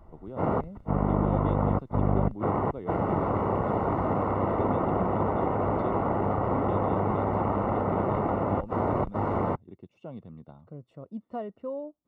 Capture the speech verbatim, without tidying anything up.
거고요. 네. 그리고 여기에 대해서 긴급 물류가 이렇게 추정이 됩니다. 그렇죠. 이탈표